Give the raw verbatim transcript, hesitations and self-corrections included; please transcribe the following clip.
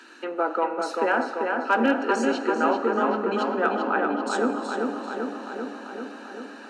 Im Waggons fährt, handelt es sich genau genommen nicht mehr um einen Zug,